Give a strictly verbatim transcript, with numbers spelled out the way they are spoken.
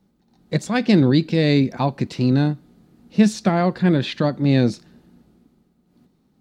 It's like Enrique Alcatina. His style kind of struck me as